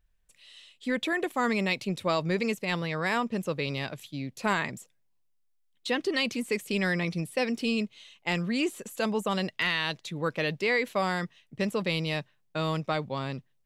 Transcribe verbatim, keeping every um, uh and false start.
He returned to farming in nineteen twelve, moving his family around Pennsylvania a few times. Jump to nineteen sixteen or nineteen seventeen, and Reese stumbles on an ad to work at a dairy farm in Pennsylvania owned by one